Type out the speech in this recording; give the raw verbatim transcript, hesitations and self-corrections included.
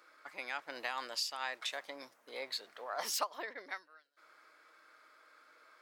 Walking up and down the side, checking the exit door. That's all I remember.